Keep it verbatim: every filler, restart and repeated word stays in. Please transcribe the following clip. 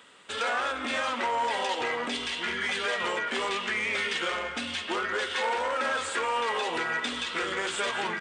Mi amor, mi vida no te olvida, vuelve corazón, regresa junto.